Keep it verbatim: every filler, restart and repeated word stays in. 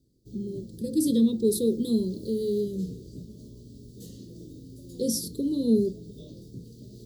creo que se llama pozole, no, eh, es como